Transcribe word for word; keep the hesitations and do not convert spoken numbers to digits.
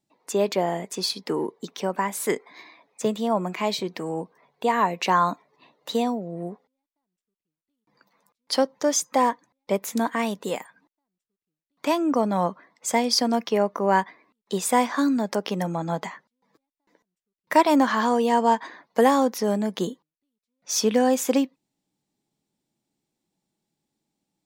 接着继续读 E Q 八十四， 今天我们开始读第二章天无。ちょっとした別のアイデア。天語の最初の記憶はいっさいはんの時のものだ。彼の母親はブラウスを脱ぎ、白いスリッ